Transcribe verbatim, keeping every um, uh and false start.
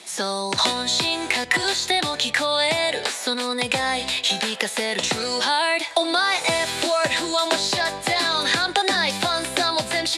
そう本心隠しても聞こえるその願い響かせる True Heart お前 F ワード不安は shut down 半端ないファンさも全